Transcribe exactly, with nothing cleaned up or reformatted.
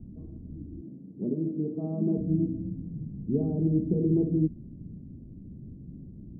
والاستقامة يعني كلمة